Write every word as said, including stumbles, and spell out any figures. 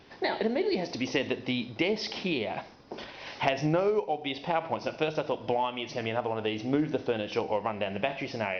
Now, it immediately has to be said that the desk here has no obvious power points. At first I thought, blimey, it's going to be another one of these move the furniture or run down the battery scenario.